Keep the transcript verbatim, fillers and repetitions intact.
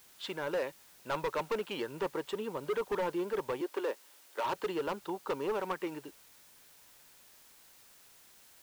னால நம்ம கம்பெனிக்கு எந்த பிரச்சனையும் வந்துடக்கூடாதுங்கிற பயத்துல ராத்திரி எல்லாம் தூக்கமே வரமாட்டேங்குது.